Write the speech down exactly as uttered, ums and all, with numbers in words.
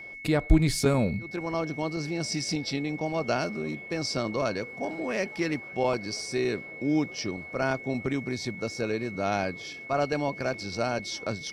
que a punição. O Tribunal de Contas vinha se sentindo incomodado e pensando, olha, como é que ele pode ser útil para cumprir o princípio da celeridade, para democratizar as discussões